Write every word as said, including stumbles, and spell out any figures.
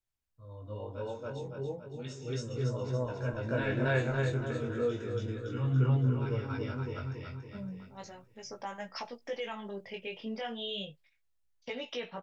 어, 넣어가지고 오에스티에 넣어서 약간 옛날 향수를 불러일으키는 그런 걸 많이 하는 것 같아. 음, 맞아. 그래서 나는 가족들이랑도 되게 굉장히 재밌게